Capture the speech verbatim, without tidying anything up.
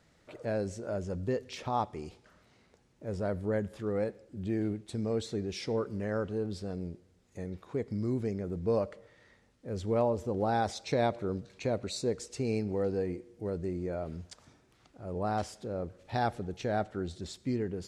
as, as a bit choppy as I've read through it, due to mostly the short narratives and, and quick moving of the book, as well as the last chapter, chapter sixteen, where the where the um, uh, last uh, half of the chapter is disputed as